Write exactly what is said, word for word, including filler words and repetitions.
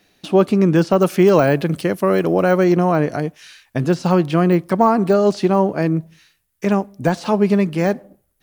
was working in this other field. I didn't care for it or whatever, you know, I, I and this is how I joined it. Come on, girls, you know, and, you know, that's how we're going to get